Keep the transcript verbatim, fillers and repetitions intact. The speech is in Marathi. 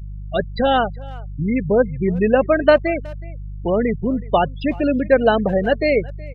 अच्छा, मी बस दिल्लीला पण जाते, पण इथून पाचशे किलोमीटर लांब आहे ना ते.